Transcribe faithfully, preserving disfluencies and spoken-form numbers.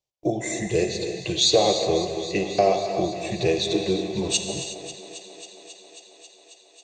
au sud-est de Saratov et à au sud-est de Moscou.